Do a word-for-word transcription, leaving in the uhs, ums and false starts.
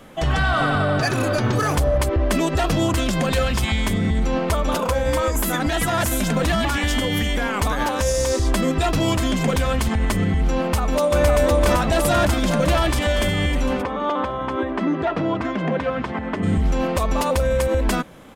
No tempo dos bolhões, na mesa dos bolhões, no tempo dos bolhões, na dança dos bolhões, no tempo dos bolhões.